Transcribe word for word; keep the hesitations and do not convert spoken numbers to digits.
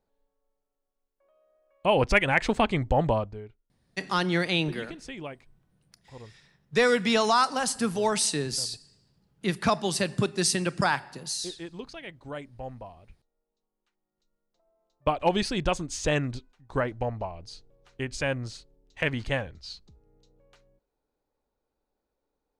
Oh, it's like an actual fucking bombard, dude. On your anger. But you can see, like, hold on. There would be a lot less divorces if couples had put this into practice. It, it looks like a great bombard. But obviously it doesn't send great bombards. It sends heavy cannons.